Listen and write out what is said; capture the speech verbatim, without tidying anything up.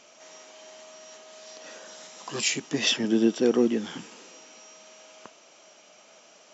включи песню ддт родина